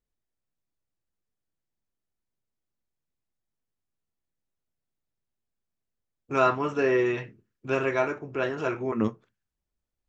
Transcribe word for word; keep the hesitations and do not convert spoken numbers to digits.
Lo damos de, de regalo de cumpleaños a alguno.